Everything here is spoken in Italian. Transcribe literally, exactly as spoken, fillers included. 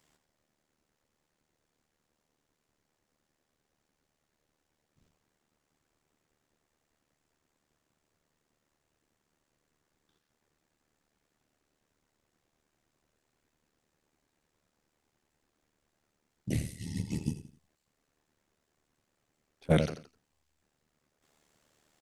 Certo.